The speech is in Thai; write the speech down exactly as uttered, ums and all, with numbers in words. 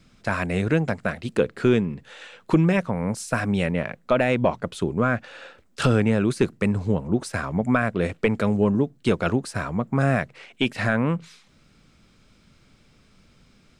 จาในเรื่องต่างๆที่เกิดขึ้นคุณแม่ของซาเมียเนี่ยก็ได้บอกกับศูนย์ว่าเธอเนี่ยรู้สึกเป็นห่วงลูกสาวมากๆเลยเป็นกังวลลูกเกี่ยวกับลูกสาวมากๆอีกทั้ง